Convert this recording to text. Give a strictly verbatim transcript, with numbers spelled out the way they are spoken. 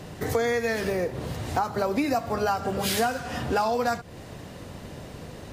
Fue de, de, aplaudida por la comunidad la obra